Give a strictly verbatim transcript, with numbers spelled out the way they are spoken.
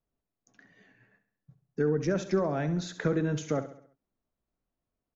There were just drawings, coded instructions.